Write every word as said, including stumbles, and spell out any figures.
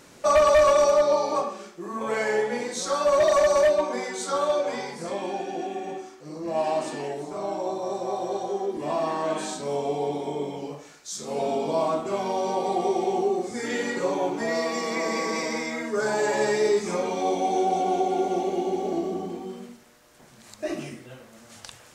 Oh, re mi sol mi sol mi do, la sol do, la sol, sol la do, mi do mi, re do. Thank you.